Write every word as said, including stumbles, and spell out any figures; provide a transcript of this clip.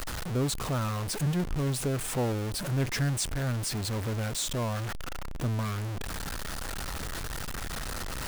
Those clouds interpose their folds and their transparencies over that star, the mind.